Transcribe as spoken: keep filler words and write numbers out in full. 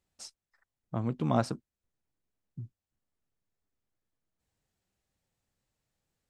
Mas muito massa.